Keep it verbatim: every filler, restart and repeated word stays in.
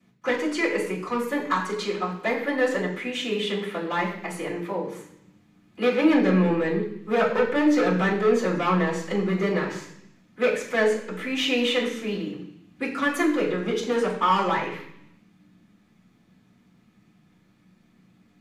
Gratitude is the constant attitude of thankfulness and appreciation for life as it unfolds. Living in the moment, we are open to abundance around us and within us. We express appreciation freely. We contemplate the richness of our life.